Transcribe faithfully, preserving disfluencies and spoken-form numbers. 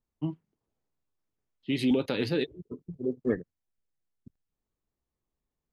Mm. Sí, sí, no, está, esa, esa es muy buena.